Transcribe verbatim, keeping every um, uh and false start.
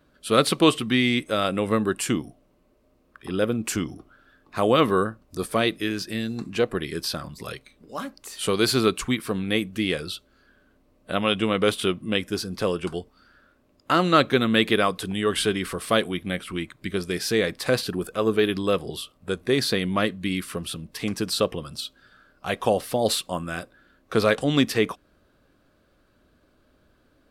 So that's supposed to be uh, November second, eleven two. However, the fight is in jeopardy, it sounds like. What? So this is a tweet from Nate Diaz. And I'm going to do my best to make this intelligible. I'm not going to make it out to New York City for Fight Week next week because they say I tested with elevated levels that they say might be from some tainted supplements. I call false on that because I only take